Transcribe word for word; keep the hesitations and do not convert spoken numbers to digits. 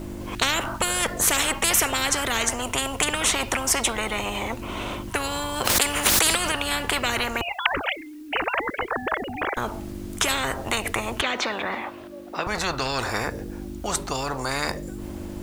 आप साहित्य, समाज और राजनीति इन तीनों क्षेत्रों से जुड़े रहे हैं, तो इन तीनों दुनिया के बारे में आप क्या देखते हैं, क्या चल रहा है? अभी जो दौर है उस दौर में